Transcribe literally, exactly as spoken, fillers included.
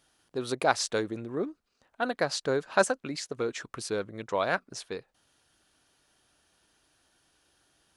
There was a gas stove in the room, and a gas stove has at least the virtue of preserving a dry atmosphere.